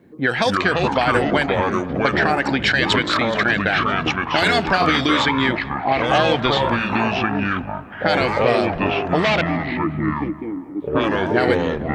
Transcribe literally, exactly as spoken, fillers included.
Your healthcare provider, when electronically transmits these transactions. Now, I know I'm probably losing you on all of this kind of, uh, a lot of... Now, it,